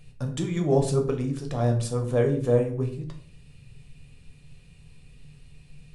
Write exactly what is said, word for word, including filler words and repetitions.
And do you also believe that I am so very, very wicked?